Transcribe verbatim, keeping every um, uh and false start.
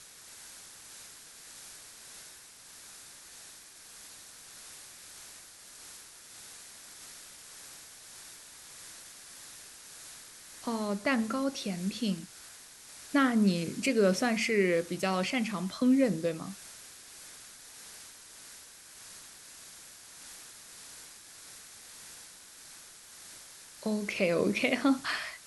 哦，蛋糕甜品，那你这个算是比较擅长烹饪，对吗？OK OK 哈，